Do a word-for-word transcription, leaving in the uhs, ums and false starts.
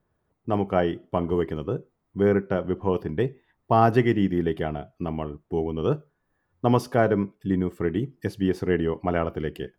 നമുക്കായി പങ്കുവയ്ക്കുന്നത് വേറിട്ട വിഭവത്തിൻ്റെ പാചക രീതിയിലേക്കാണ് നമ്മൾ പോകുന്നത്. നമസ്കാരം, Linu Freddy, S B S radio മലയാളത്തിലേക്ക്